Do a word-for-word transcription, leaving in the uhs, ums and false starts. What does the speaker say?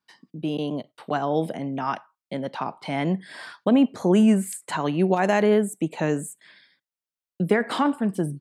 being twelve and not in the top ten. Let me please tell you why that is, because their conference is